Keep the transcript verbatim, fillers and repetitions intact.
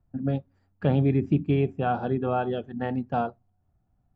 में कहीं भी ऋषिकेश या हरिद्वार या फिर नैनीताल?